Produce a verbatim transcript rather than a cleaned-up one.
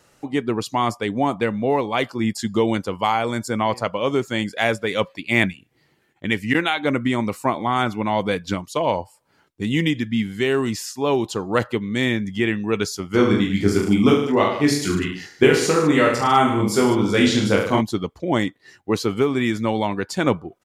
get the response they want, they're more likely to go into violence and all type of other things as they up the ante. And if you're not going to be on the front lines when all that jumps off, then you need to be very slow to recommend getting rid of civility. Because if we look throughout history, there certainly are times when civilizations have come to the point where civility is no longer tenable.